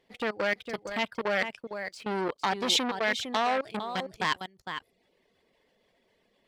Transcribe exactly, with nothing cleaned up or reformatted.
work to tech work to audition work all in one platform.